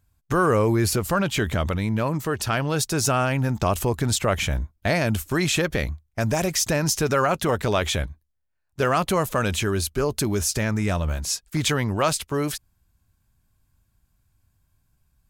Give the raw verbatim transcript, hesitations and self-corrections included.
Burrow is a furniture company known for timeless design and thoughtful construction, and free shipping, and that extends to their outdoor collection. Their outdoor furniture is built to withstand the elements, featuring rust-proof